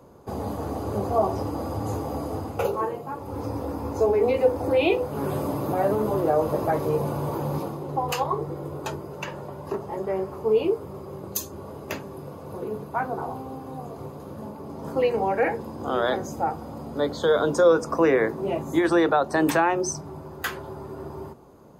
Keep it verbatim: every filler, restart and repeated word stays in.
So we need to clean 맑은 물이 나올 때까지 turn on and then clean. 이렇게 빠져나와. Clean water. All right. And stop. Make sure until it's clear. Yes. Usually about ten times.